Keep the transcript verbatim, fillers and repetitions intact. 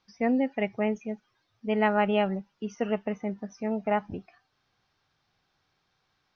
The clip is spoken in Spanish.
distribución de frecuencias de la variable y su representación gráfica.